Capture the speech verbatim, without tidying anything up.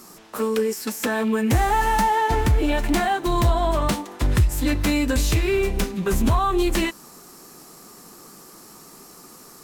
Колись усе мене, як не було, сліпі дощі, безмовні діти.